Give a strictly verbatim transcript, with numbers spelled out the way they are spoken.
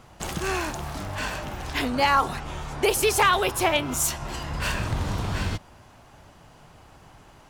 And now, this is how it ends.